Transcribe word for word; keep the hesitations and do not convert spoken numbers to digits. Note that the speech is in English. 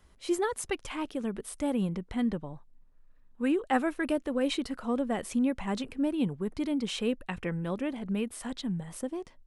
She's not spectacular but steady and dependable. Will you ever forget the way she took hold of that senior pageant committee and whipped it into shape after Mildred had made such a mess of it?